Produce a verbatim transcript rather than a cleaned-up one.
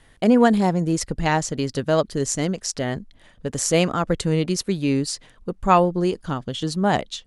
Anyone having these capacities developed to the same extent, with the same opportunities for use, would probably accomplish as much.